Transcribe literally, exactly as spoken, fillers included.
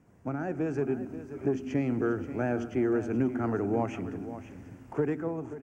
When I visited this chamber last year as a newcomer to Washington, critical of